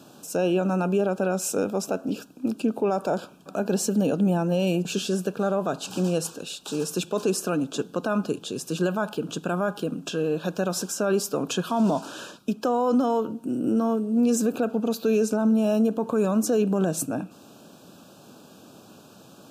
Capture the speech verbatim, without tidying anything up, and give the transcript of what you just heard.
I ona nabiera teraz w ostatnich kilku latach agresywnej odmiany i musisz się zdeklarować, kim jesteś. Czy jesteś po tej stronie, czy po tamtej, czy jesteś lewakiem, czy prawakiem, czy heteroseksualistą, czy homo. I to no, no, niezwykle po prostu jest dla mnie niepokojące i bolesne.